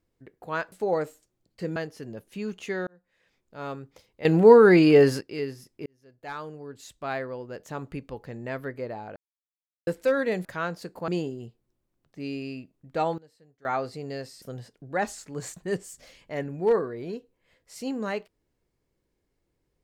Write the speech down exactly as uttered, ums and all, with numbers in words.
forth to months in the future. Um, and worry is, is, is a downward spiral that some people can never get out of. The third and consequence, me, the dullness and drowsiness, restlessness and worry seem like